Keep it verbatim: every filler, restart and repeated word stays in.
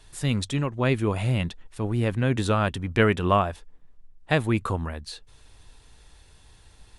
things, do not wave your hand, for we have no desire to be buried alive. Have we, comrades?